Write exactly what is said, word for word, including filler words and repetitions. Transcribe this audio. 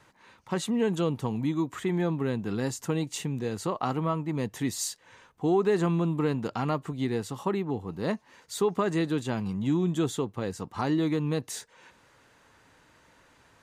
팔십 년 전통 미국 프리미엄 브랜드 레스토닉 침대에서 아르망디 매트리스, 보호대 전문 브랜드 안아프길에서 허리보호대, 소파 제조장인 유은조 소파에서 반려견 매트,